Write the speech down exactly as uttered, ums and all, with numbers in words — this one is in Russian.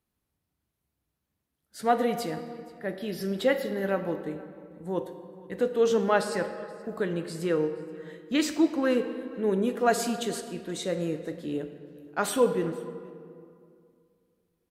Смотрите, какие замечательные работы. Вот, это тоже мастер-кукольник сделал. Есть куклы, ну, не классические, то есть они такие особенные.